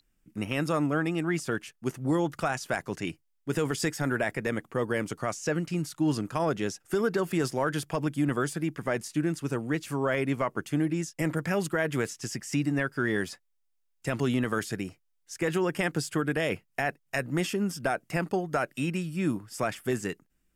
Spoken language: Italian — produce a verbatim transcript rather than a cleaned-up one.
in hands-on learning and research with world-class faculty. With over six hundred academic programs across seventeen schools and colleges, Philadelphia's largest public university provides students with a rich variety of opportunities and propels graduates to succeed in their careers. Temple University. Schedule a campus tour today at admissions dot temple dot e d u slash visit.